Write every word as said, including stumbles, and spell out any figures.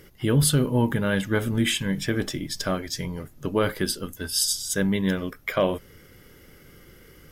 He also organized revolutionary activities targeting the workers of the Seminola Culver.